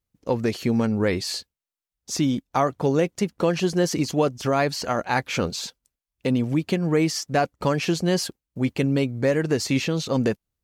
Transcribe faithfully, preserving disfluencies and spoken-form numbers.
of the human race. See, our collective consciousness is what drives our actions. And if we can raise that consciousness, we can make better decisions on the